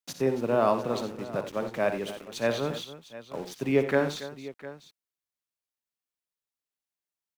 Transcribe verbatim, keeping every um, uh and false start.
estendre a altres entitats bancàries franceses, austríaques,